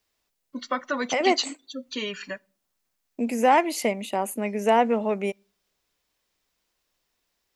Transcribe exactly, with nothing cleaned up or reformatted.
Mutfakta vakit Evet, geçirmek çok keyifli. güzel bir şeymiş aslında, güzel bir hobi.